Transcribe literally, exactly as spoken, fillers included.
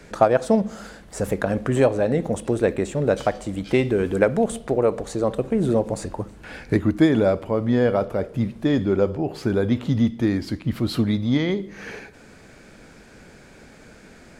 Traversons. Ça fait quand même plusieurs années qu'on se pose la question de l'attractivité de, de la bourse pour, pour ces entreprises. Vous en pensez quoi? Écoutez, la première attractivité de la bourse, c'est la liquidité. Ce qu'il faut souligner,